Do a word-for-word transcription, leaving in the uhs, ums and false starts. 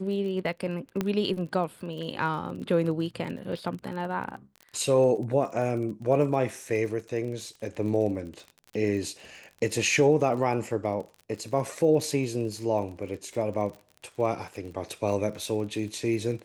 really that can really engulf me um during the weekend or something like that. So what um one of my favorite things at the moment is it's a show that ran for about it's about four seasons long, but it's got about twelve I think about twelve episodes each season.